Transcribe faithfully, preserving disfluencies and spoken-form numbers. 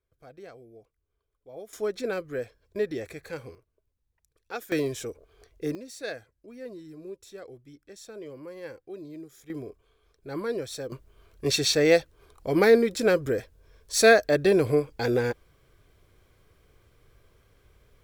Pade a wowɔ w'awofoɔ gyinaberɛ ne deɛ ɛkeka ho. Afei nso, ɛni sɛ woyɛ nyiyimu tia obi ɛsiane ɔman a ɔnii no firi mu, na manyɔsɛm, nhyehyɛeɛ, ɔman no gyinaberɛ sɛ ɛde ne ho anaa